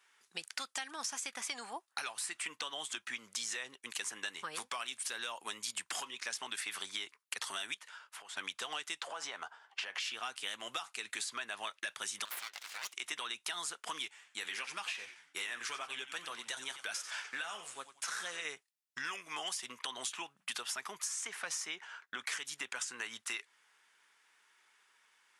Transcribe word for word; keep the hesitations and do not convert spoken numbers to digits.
Mais totalement, ça c'est assez nouveau. Alors c'est une tendance depuis une dizaine, une quinzaine d'années. Oui. Vous parliez tout à l'heure, Wendy, du premier classement de février quatre-vingt-huit. François Mitterrand était troisième. Jacques Chirac et Raymond Barre, quelques semaines avant la présidence, étaient dans les quinze premiers. Il y avait Georges Marchais, il y avait même Jean-Marie Le Pen dans les dernières places. Là on voit très longuement, c'est une tendance lourde du top cinquante, s'effacer le crédit des personnalités